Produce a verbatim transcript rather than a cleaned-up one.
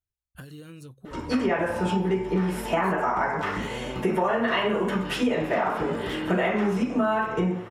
Idealistische Blick in die Ferne wagen. Wir wollen eine Utopie entwerfen von einem Musikmarkt in